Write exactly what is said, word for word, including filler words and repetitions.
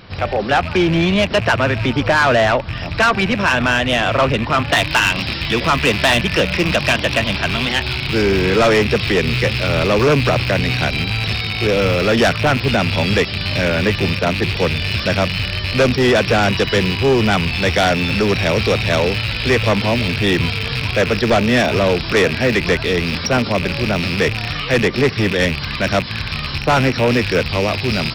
ครับผมแล้วปีนี้เนี่ยก็จัดมาเป็นปีที่เก้าแล้วเก้าปีที่ผ่านมาเนี่ยเราเห็นความแตกต่างหรือความเปลี่ยนแปลงที่เกิดขึ้นกับการจัดการแข่งขันบ้างไหมฮะคือเราเองจะเปลี่ยนเอ่อเราเริ่มปรับการแข่งขันเอ่อเราอยากสร้างผู้นำของเด็กเอ่อในกลุ่มสามสิบคนนะครับเดิมทีอาจารย์จะเป็นผู้นำในการดูแถวตรวจแถวเรียกความพร้อมของทีมแต่ปัจจุบันเนี่ยเราเปลี่ยนให้เด็กๆเองสร้างความเป็นผู้นำของเด็กให้เด็กเรียกทีมเองนะครับสร้างให้เขาเนี่ยเกิดภาวะผู้นำ